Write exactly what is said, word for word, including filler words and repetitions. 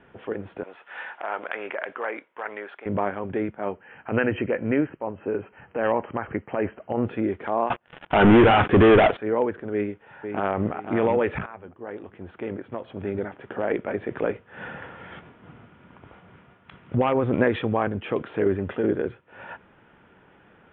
for instance, um, and you get a great brand new scheme by Home Depot. And then as you get new sponsors, they're automatically placed onto your car. Um, you don't have to do that, so you're always going to be, um, you'll always have a great looking scheme. It's not something you're going to have to create, basically. Why wasn't Nationwide and Truck Series included?